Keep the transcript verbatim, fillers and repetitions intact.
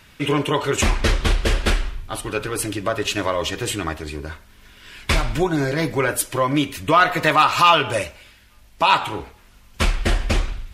Intru într-o cârciumă. Ascultă, trebuie să închid, bate cineva la ușă. Te sună mai târziu, da? La bună regulă îți promit, doar câteva halbe. Patru.